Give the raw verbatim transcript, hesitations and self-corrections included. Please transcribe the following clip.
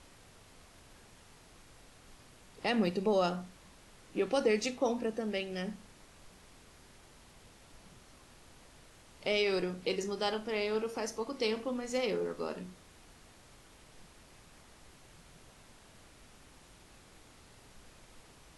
É muito boa. E o poder de compra também, né? É euro. Eles mudaram pra euro faz pouco tempo, mas é euro agora.